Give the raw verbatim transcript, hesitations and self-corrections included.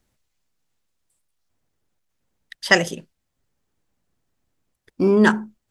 Ya elegí. No.